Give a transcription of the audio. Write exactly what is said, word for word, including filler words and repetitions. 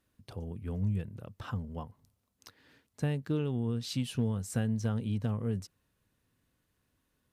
头永远的盼望。在哥罗西书三章一到二节，